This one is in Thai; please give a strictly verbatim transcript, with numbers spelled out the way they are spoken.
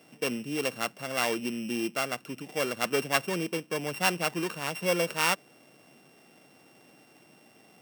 เต็มที่เลยครับทางเรายินดีต้อนรับทุกๆคนเลยครับโดยเฉพาะช่วงนี้เป็นโปรโมชั่นครับคุณลูกค้าเชิญเลยครับ